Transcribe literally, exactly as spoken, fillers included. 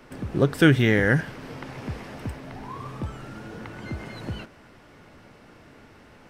Look through here.